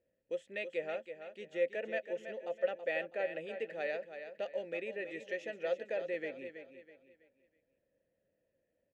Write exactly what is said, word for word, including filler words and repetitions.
ਉਸਨੇ ਕਿਹਾ ਕਿ ਜੇਕਰ ਮੈਂ ਉਸਨੂੰ ਆਪਣਾ ਪੈਨ ਕਾਰਡ ਨਹੀਂ ਦਿਖਾਇਆ ਤਾਂ ਉਹ ਮੇਰੀ ਰਜਿਸਟ੍ਰੇਸ਼ਨ ਰੱਦ ਕਰ ਦੇਵੇਗੀ।